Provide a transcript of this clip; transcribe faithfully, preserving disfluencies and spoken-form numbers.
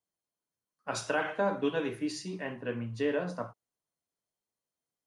Es tracta d'un edifici entre mitgeres de planta rectangular.